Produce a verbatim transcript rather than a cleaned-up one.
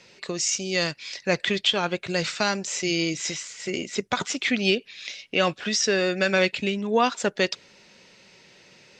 Qu'aussi, heu, la culture avec les femmes, c'est c'est c'est c'est particulier et en plus, heu, même avec les noirs, ça peut être